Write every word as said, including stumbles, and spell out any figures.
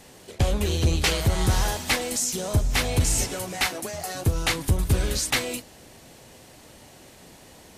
And we can go from my place, your place, it don't matter wherever. Go from first date